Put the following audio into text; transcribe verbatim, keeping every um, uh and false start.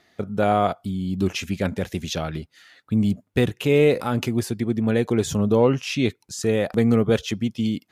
i dolcificanti artificiali. Quindi perché anche questo tipo di molecole sono dolci e se vengono percepiti